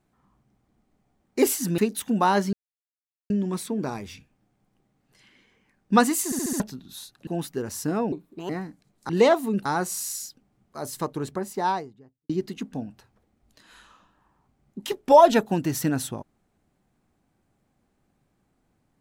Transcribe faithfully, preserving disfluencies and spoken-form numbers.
Esses feitos com base em uma sondagem. Mas esses métodos em consideração, né, levam as, as fatores parciais, de atrito e de ponta. O que pode acontecer na sua